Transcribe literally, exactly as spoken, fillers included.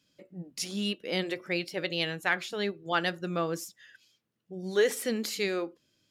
deep into creativity. And it's actually one of the most listened to